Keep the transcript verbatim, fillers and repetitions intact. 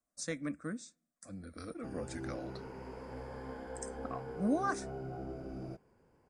segment, Chris? I've never heard of Roger Gold. Oh, what?